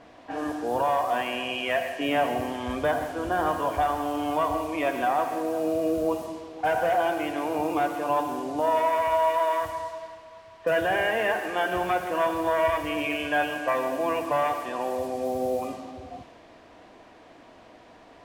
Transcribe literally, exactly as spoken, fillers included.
القرى أن يأتيهم بأسنا ضحى وهم يلعبون أفأمنوا مكر الله فلا يأمن مكر الله إلا القوم الخاسرون